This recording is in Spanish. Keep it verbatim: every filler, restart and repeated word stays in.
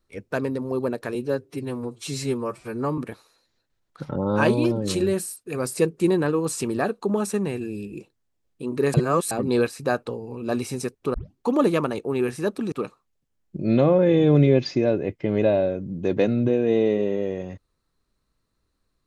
eh, también de muy buena calidad, tiene muchísimo renombre. Ahí Ah, en ya. Chile, Sebastián, ¿tienen algo similar? ¿Cómo hacen el ingreso a la universidad o la licenciatura? ¿Cómo le llaman ahí? ¿Universidad o licenciatura? No es universidad, es que mira, depende de,